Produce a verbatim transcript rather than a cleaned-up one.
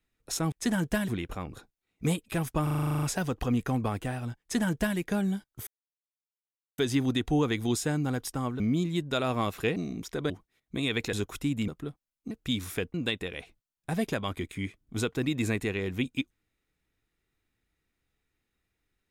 sans, tu sais, dans le temps, vous les prendre. Mais quand vous pensez à votre premier compte bancaire, tu sais, dans le temps à l'école, là, vous faisiez vos dépôts avec vos scènes dans la petite enveloppe, milliers de dollars en frais, c'était bien. Mais avec la coûté des notes, là, puis vous faites d'intérêt. Avec la Banque Q, vous obtenez des intérêts élevés et